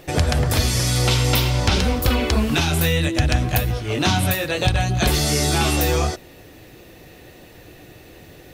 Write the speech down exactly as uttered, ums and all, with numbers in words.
Na sai da gadan karke, na sai da gadan karke, na sayo